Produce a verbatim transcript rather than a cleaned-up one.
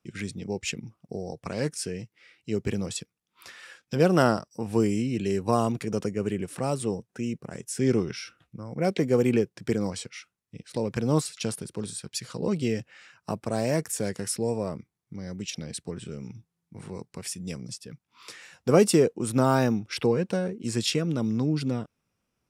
и в жизни в общем о проекции и о переносе. Наверное, вы или вам когда-то говорили фразу «ты проецируешь», но вряд ли говорили «ты переносишь». И слово «перенос» часто используется в психологии, а проекция как слово мы обычно используем в повседневности. Давайте узнаем, что это и зачем нам нужно